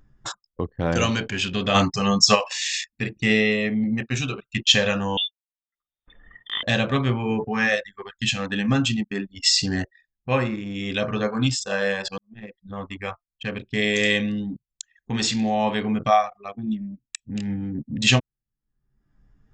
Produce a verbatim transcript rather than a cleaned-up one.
Ok. Però mi è piaciuto tanto, non so, perché mi è piaciuto perché c'erano, era proprio po- poetico, perché c'erano delle immagini bellissime. Poi la protagonista è, secondo me, ipnotica, cioè perché mh, come si muove, come parla, quindi mh, diciamo